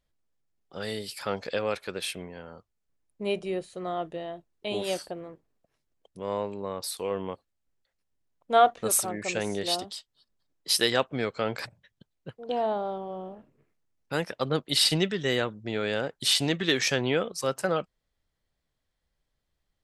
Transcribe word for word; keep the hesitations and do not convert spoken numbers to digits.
Ay kanka ev arkadaşım ya. Ne diyorsun abi? En Of yakının. vallahi sorma. Ne yapıyor Nasıl bir kanka mesela? üşengeçlik. İşte yapmıyor kanka. Ya Kanka adam işini bile yapmıyor ya. İşini bile üşeniyor. Zaten artık